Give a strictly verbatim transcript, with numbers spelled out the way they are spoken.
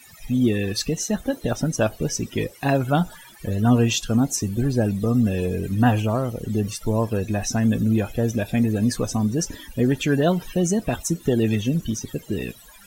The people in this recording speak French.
Puis euh, ce que certaines personnes ne savent pas, c'est que avant euh, l'enregistrement de ces deux albums euh, majeurs de l'histoire euh, de la scène new-yorkaise de la fin des années soixante-dix, ben Richard Hell faisait partie de Television, puis il s'est fait euh,